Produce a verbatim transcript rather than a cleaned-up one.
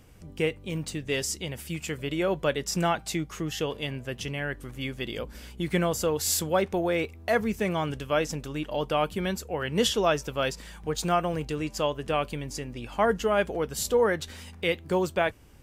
get into this in a future video, but it's not too crucial in the generic review video. You can also swipe away everything on the device and delete all documents, or initialize device, which not only deletes all the documents in the hard drive or the storage, it goes back